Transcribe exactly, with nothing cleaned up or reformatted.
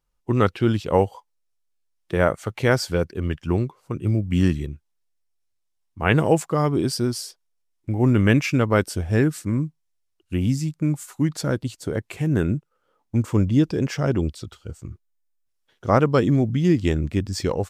und natürlich auch der Verkehrswertermittlung von Immobilien. Meine Aufgabe ist es, im Grunde Menschen dabei zu helfen, Risiken frühzeitig zu erkennen und fundierte Entscheidungen zu treffen. Gerade bei Immobilien geht es ja oft